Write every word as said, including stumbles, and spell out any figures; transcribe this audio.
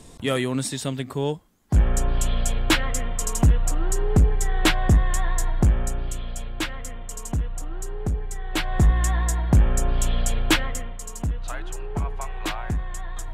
Yo, you wanna see something cool?